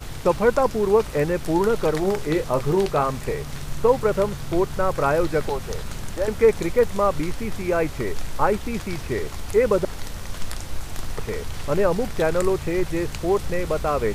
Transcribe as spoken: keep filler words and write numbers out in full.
સફળતાપૂર્વક એને પૂર્ણ કરવું એ અઘરું કામ છે. સૌપ્રથમ સ્પોર્ટના પ્રાયોજકો છે, જેમ કે ક્રિકેટમાં બીસીસીઆઈ છે, આઈસીસી છે, એ બધા છે અને અમુક ચેનલો છે જે સ્પોર્ટને બતાવે